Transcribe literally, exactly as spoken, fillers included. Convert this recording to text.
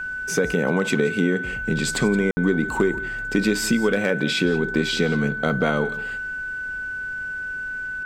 Second, I want you to hear and just tune in really quick to just see what I had to share with this gentleman about